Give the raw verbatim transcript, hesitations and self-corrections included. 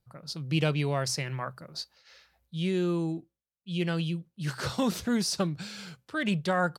Marcos, of B W R San Marcos. You, you know, you, you go through some pretty dark